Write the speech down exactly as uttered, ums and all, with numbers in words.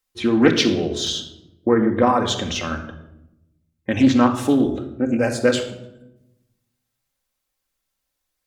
It's your rituals where your God is concerned. And He's not fooled. That's, that's